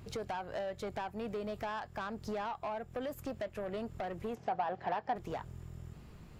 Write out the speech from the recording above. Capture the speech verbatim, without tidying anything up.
चेताव, चेतावनी देने का काम किया और पुलिस की पेट्रोलिंग पर भी सवाल खड़ा कर दिया।